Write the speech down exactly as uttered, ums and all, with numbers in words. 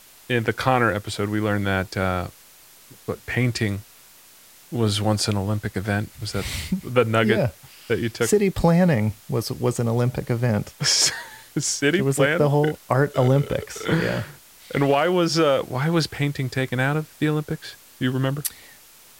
in the Connor episode, we learned that uh, what painting was once an Olympic event. Was that the nugget yeah. that you took? City planning was was an Olympic event. City it was plan? Like the whole art Olympics. Yeah. And why was uh, why was painting taken out of the Olympics? Do you remember?